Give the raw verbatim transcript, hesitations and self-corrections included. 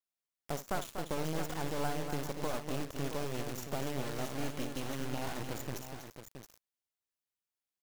As such, the famous underlying principle of being single means spending your lovely be even more emphasis.